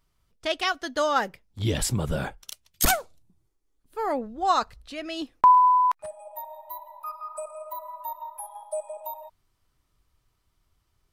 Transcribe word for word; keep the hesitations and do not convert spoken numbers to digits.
Take out the dog. Yes, Mother. For a walk, Jimmy.